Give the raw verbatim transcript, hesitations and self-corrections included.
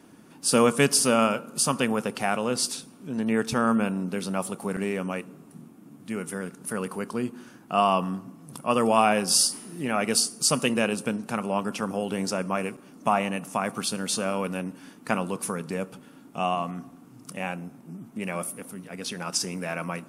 So if it's uh, something with a catalyst in the near term and there's enough liquidity, I might do it very fairly quickly. Um, otherwise, you know, I guess something that has been kind of longer term holdings, I might buy in at five percent or so and then kind of look for a dip. Um, and, you know, if, if I guess you're not seeing that, I might